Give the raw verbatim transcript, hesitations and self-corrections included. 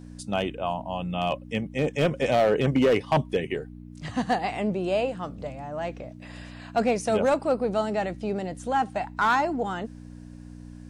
Tonight uh, on uh, M- M- or N B A Hump Day here. N B A Hump Day, I like it. Okay, so yeah. Real quick, we've only got a few minutes left, but I want